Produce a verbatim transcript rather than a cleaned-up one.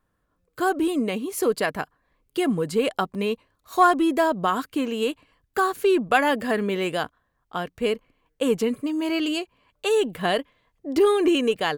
کبھی نہیں سوچا تھا کہ مجھے اپنے خوابیدہ باغ کے لیے کافی بڑا گھر ملے گا، اور پھر ایجنٹ نے میرے لیے ایک گھر ڈھونڈ ہی نکالا!